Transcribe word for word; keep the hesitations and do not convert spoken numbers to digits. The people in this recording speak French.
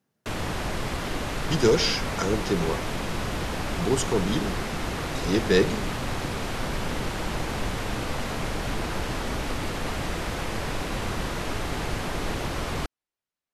Bidoche a un témoin, Bruscambille, qui est bègue.